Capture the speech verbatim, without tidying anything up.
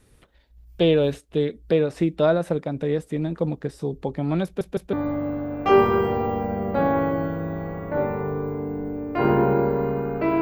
Pero este, pero sí, todas las alcantarillas tienen como que su Pokémon espe- espe- espe-